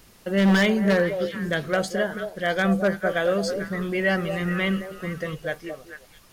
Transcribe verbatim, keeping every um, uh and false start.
Ademai del, del claustre, pregant pels pecadors i fent vida eminentment contemplativa.